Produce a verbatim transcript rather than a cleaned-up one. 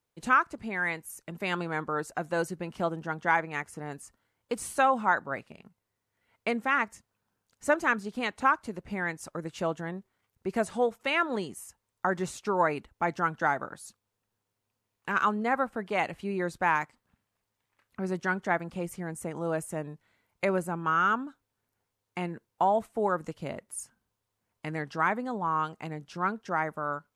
You talk to parents and family members of those who've been killed in drunk driving accidents. It's so heartbreaking. In fact, sometimes you can't talk to the parents or the children because whole families are destroyed by drunk drivers. I'll never forget a few years back, there was a drunk driving case here in Saint Louis, and it was a mom and all four of the kids. And they're driving along, and a drunk driver